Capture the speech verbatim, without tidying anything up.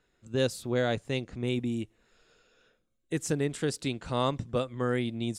this where I think maybe it's an interesting comp, but Murray needs